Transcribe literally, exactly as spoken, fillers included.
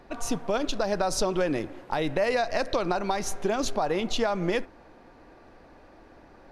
Participante da redação do Enem. A ideia é tornar mais transparente a metodologia